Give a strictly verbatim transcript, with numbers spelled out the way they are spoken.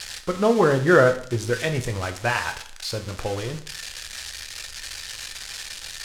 But nowhere in Europe is there anything like that, said Napoleon.